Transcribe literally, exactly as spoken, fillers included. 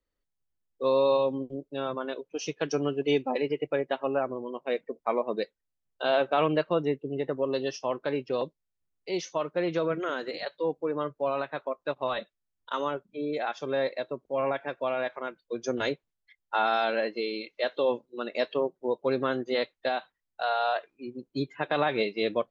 তো উম, আহ, মানে উচ্চশিক্ষার জন্য যদি বাইরে যেতে পারি তাহলে আমার মনে হয় একটু ভালো হবে। আহ, কারণ দেখো যে তুমি যেটা বললে যে সরকারি জব, এই সরকারি জবের না যে এত পরিমাণ পড়ালেখা করতে হয়, আমার কি আসলে এত পড়ালেখা করার এখন আর ধৈর্য নাই। আর যে এত মানে এত প- পরিমাণ যে একটা আহ ই ই থাকা লাগে যে